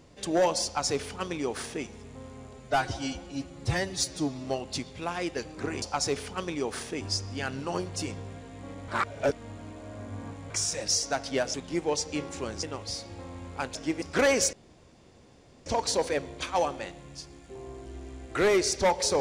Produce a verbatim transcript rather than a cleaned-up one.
to us as a family of faith that he, he tends to multiply the grace as a family of faith, the anointing, access that he has to give us influence in us and to give it. Grace talks of empowerment. Grace talks of